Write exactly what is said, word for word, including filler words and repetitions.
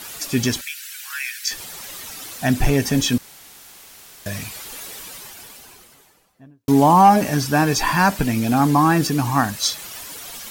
is to just be quiet and pay attention. And as long as that is happening in our minds and hearts,